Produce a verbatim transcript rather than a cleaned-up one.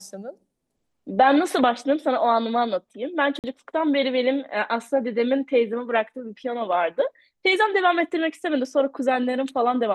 başladın? Ben nasıl başladım sana o anımı anlatayım. Ben çocukluktan beri benim aslında dedemin teyzeme bıraktığı bir piyano vardı. Teyzem devam ettirmek istemedi. Sonra kuzenlerim falan devam